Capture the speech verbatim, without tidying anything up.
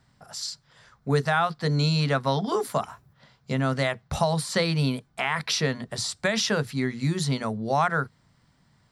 us without the need of a loofah. You know, that pulsating action, especially if you're using a water